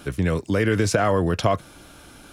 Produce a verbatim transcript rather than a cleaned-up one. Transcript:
If you know, later this hour, we're talking